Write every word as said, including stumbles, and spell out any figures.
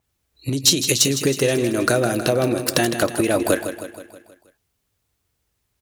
Niki ekirikwetera amaino g'abantu abamwe kutandika kwiragura?